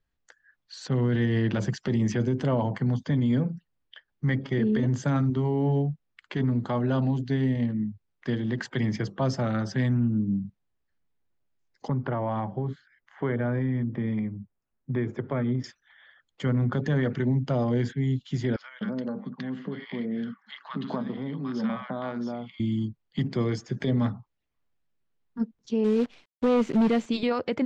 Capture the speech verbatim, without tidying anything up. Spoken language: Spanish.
sobre las experiencias de trabajo que hemos tenido. Me quedé Sí, pensando que nunca hablamos de, de experiencias pasadas en, con trabajos fuera de, de, de este país. Yo nunca te había preguntado eso y quisiera saber a ti saber a ti cómo te cómo fue te fue y y cuántos cuántos idiomas idiomas hablas hablas. y, y todo este tema. ok. Pues mira, sí, yo he tenido